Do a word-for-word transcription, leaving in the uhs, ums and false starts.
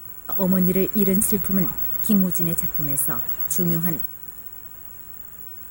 어머니를 잃은 슬픔은 김우진의 작품에서 중요한